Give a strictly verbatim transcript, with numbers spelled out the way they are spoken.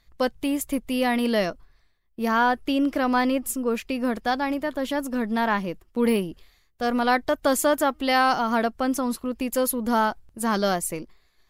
उत्पत्ती, स्थिती आणि लय ह्या तीन क्रमानेच गोष्टी घडतात आणि त्या तशाच घडणार आहेत पुढेही. तर मला वाटतं तसंच आपल्या हडप्पन संस्कृतीचं सुद्धा झालं असेल.